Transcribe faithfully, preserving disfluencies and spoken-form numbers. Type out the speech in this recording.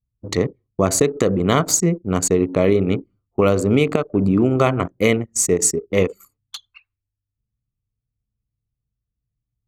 wa sekta binafsi na serikalini hulazimika kujiunga na N S S F.